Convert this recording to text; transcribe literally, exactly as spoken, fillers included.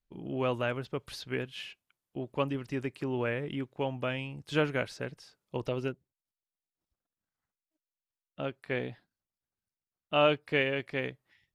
o Helldivers para perceberes o quão divertido aquilo é e o quão bem... Tu já jogaste, certo? Ou estavas a... Ok. Ok, ok.